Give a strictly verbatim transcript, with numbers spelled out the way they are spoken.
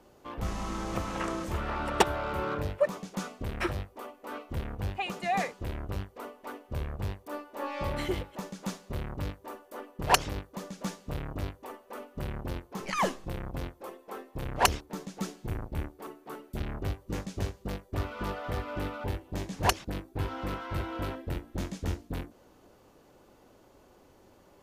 Hey, Dirt!